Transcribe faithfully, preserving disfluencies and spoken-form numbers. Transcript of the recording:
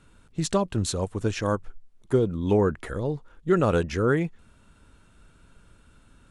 He stopped himself with a sharp, "Good Lord, Carol, you're not a jury."